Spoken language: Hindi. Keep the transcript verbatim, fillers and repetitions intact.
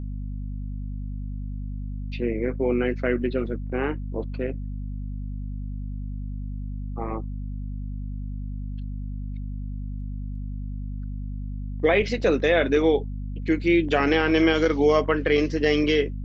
ठीक है, फोर नाइट फाइव डे चल सकते हैं। ओके। हाँ, फ्लाइट से चलते हैं यार, देखो क्योंकि जाने आने में अगर गोवा अपन ट्रेन से जाएंगे